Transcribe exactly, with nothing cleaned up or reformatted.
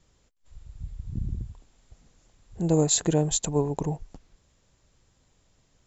давай сыграем с тобой в игру